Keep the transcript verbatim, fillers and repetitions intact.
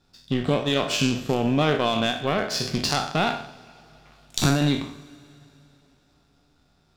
You've got the option for mobile networks if you tap that, and then you